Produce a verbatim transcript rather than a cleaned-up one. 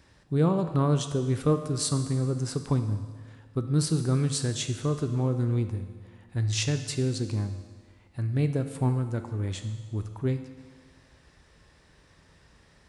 We all acknowledged that we felt this something of a disappointment, but Missus Gummidge said she felt it more than we did, and shed tears again, and made that former declaration with great